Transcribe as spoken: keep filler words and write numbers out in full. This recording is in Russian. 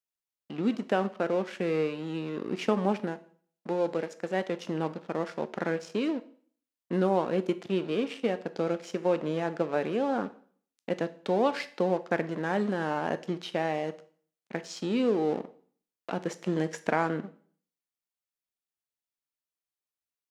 люди там хорошие, и еще можно было бы рассказать очень много хорошего про Россию. Но эти три вещи, о которых сегодня я говорила, это то, что кардинально отличает Россию от остальных стран.